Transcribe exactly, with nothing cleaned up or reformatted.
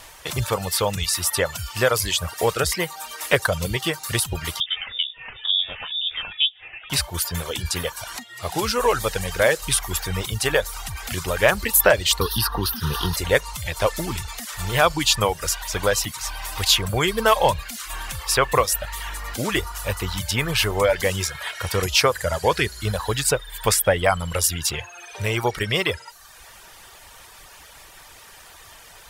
информационные системы для различных отраслей экономики республики. Искусственного интеллекта. Какую же роль в этом играет искусственный интеллект? Предлагаем представить, что искусственный интеллект – это улей. Необычный образ, согласитесь. Почему именно он? Все просто. Улей – это единый живой организм, который четко работает и находится в постоянном развитии. На его примере